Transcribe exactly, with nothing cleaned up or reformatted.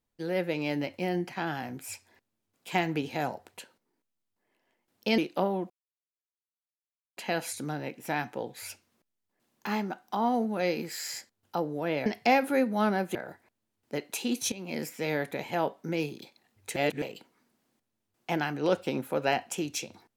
living in the end times can be helped. In the Old Testament examples, I'm always aware in every one of you that teaching is there to help me to educate, and I'm looking for that teaching.